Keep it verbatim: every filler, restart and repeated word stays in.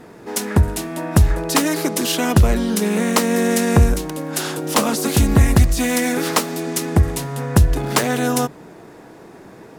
Тихо душа болит, в воздухе негатив. Ты верила